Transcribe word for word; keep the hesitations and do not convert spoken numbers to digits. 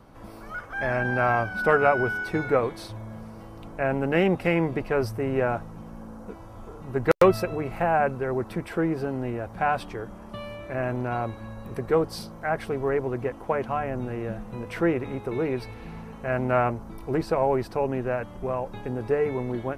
and uh, started out with two goats. And the name came because the, uh, the goats that we had, there were two trees in the uh, pasture, and um, the goats actually were able to get quite high in the, uh, in the tree to eat the leaves. And um, Lisa always told me that, well, in the day when we went